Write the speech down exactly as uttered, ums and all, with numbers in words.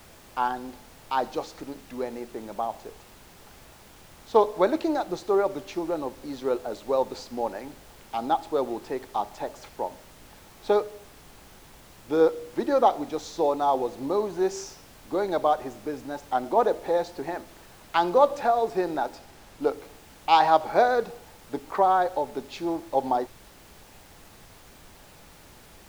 and I just couldn't do anything about it. So we're looking at the story of the children of Israel as well this morning, and that's where we'll take our text from. So the video that we just saw now was Moses going about his business, and God appears to him. And God tells him that, look, I have heard the cry of the children of my